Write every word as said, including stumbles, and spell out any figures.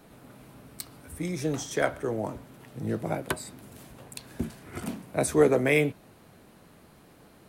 Ephesians chapter one in your Bibles. That's where the main